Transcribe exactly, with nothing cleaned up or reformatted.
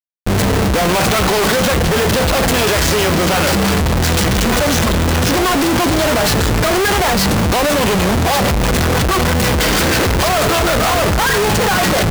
Yanmaktan korkuyorsak birlikte tatmayacaksın yıldızları. Konuşma, çıkın abinin kadınları ver, kadınları ver. Alın odunu, al. Al, al, al, al. Al, yeter artık.